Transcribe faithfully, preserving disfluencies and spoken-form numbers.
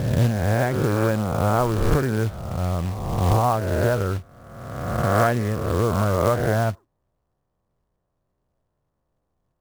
And actually, when I was putting this um, log together, writing it, I wrote my rough draft